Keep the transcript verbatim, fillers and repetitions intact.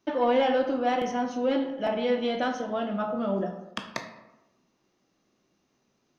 Ohera lotu behar izan zuen larrialdietan zegoen emakume hura.